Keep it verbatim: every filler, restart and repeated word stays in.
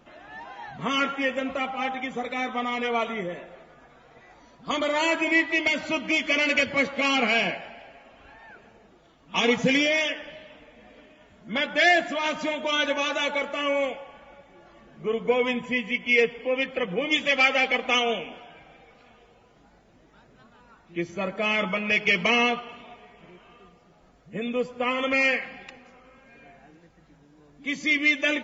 Bharatiya Janata party की सरकार बनाने वाली है। हम राजनीति में शुद्धिकरण के पक्षकार हैं और इसलिए मैं देशवासियों को आज वादा करता हूं, गुरु गोविंद सिंह जी की इस पवित्र भूमि से वादा करता हूं कि सरकार बनने के बाद हिंदुस्तान में किसी भी दल